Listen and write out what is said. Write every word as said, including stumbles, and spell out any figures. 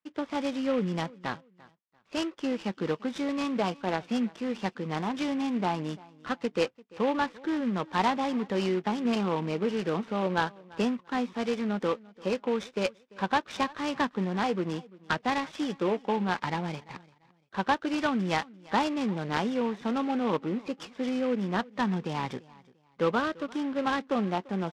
とされるようになった。せんきゅうひゃくろくじゅうねんだいからせんきゅうひゃくななじゅうねんだいにかけてトーマス・クーンのパラダイムという概念をめぐる論争が展開されるのと並行して科学社会学の内部に新しい動向が現れた。科学理論や概念の内容そのものを分析するようになったのである。ロバート・キング・マートンらとの